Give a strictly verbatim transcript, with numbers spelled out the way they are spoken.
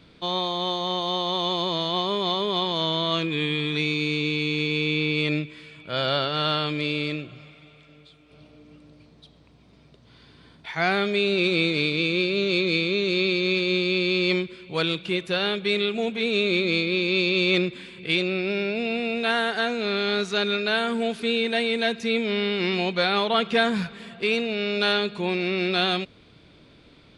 الضالين آمين. حميم والكتاب المبين إنا أنزلناه في ليلة مباركة إنا كنا